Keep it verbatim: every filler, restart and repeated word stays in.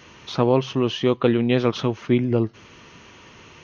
qualsevol solució que allunyés el seu fill del